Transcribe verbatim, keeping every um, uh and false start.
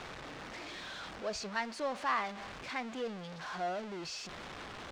我喜欢做饭、看电影和旅行。